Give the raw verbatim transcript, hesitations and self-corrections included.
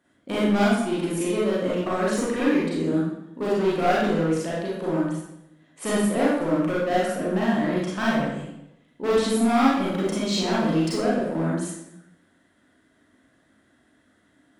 it must be conceded that they are superior to them with regard to their respective forms, since their form perfects their matter entirely, which is not in potentiality to other forms.